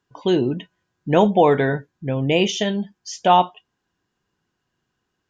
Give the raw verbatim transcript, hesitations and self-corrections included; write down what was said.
include "No Border, No Nation", "Stop